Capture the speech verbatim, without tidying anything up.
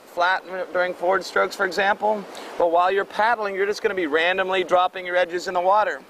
flat during forward strokes, for example. But while you're paddling, you're just going to be randomly dropping your edges in the water.